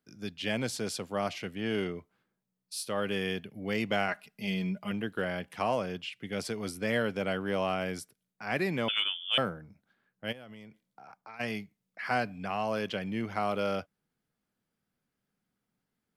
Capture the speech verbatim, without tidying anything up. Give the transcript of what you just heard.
the genesis of Rosh Review started way back in undergrad college, because it was there that I realized I didn't know how to learn, right? I mean, I had knowledge. I knew how to